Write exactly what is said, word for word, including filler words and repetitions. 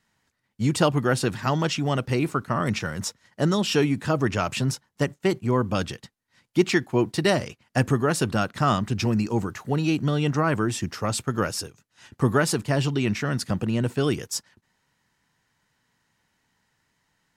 You tell Progressive how much you want to pay for car insurance, and they'll show you coverage options that fit your budget. Get your quote today at Progressive dot com to join the over twenty-eight million drivers who trust Progressive. Progressive Casualty Insurance Company and Affiliates.